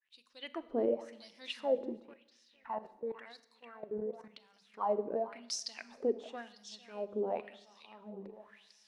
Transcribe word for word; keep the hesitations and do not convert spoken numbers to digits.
She quitted the place and in her shouted voice, as through dark corridors and down a flight of oaken steps that shone in the dark light behind us.